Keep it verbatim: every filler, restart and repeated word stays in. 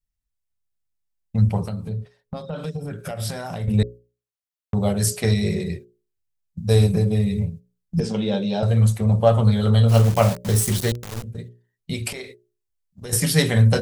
muy importante. No, tal vez acercarse a iglesias, lugares que de, de, de, de solidaridad en los que uno pueda conseguir al menos algo para vestirse diferente y que vestirse diferente